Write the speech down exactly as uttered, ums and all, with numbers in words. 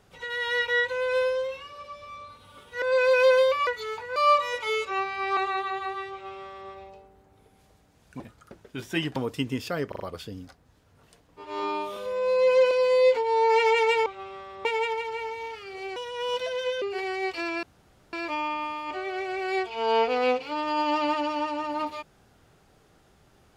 就是这一把，我听听下一把把的声音。